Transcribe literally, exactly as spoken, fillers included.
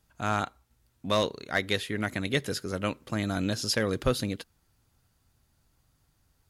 Uh, well, I guess you're not going to get this because I don't plan on necessarily posting it.